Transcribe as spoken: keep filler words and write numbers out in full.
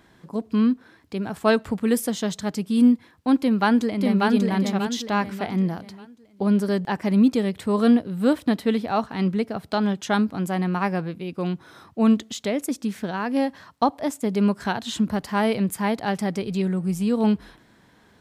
Gruppen, dem Erfolg populistischer Strategien und dem Wandel in der Medienlandschaft stark verändert. Unsere Akademiedirektorin wirft natürlich auch einen Blick auf Donald Trump und seine Magerbewegung und stellt sich die Frage, ob es der Demokratischen Partei im Zeitalter der Ideologisierung